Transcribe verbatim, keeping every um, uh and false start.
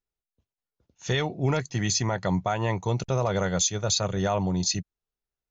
Féu una activíssima campanya en contra de l'agregació de Sarrià al municipi.